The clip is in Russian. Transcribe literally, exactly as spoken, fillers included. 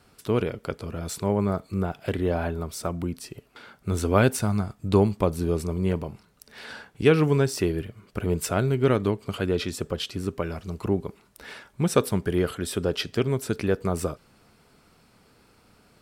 История, которая основана на реальном событии. Называется она «Дом под звездным небом». Я живу на севере, провинциальный городок, находящийся почти за полярным кругом. Мы с отцом переехали сюда четырнадцать лет назад.